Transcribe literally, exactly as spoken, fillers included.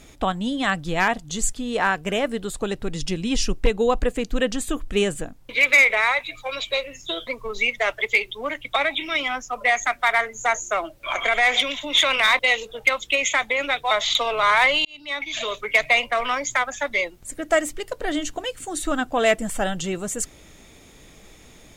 Toninha Aguiar diz que a greve dos coletores de lixo pegou a prefeitura de surpresa. De verdade, fomos pegos de surpresa, inclusive da prefeitura, que fora de manhã sobre essa paralisação, através de um funcionário, porque eu fiquei sabendo agora, passou lá e me avisou, porque até então não estava sabendo. Secretária, explica pra gente como é que funciona a coleta em Sarandi. Vocês